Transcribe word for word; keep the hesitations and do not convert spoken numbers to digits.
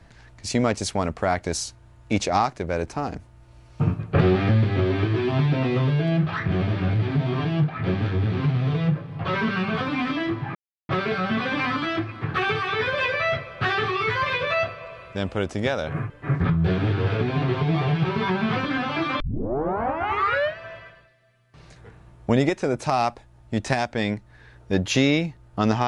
because you might just want to practice each octave at a time. Then put it together. When you get to the top, you're tapping the G on the high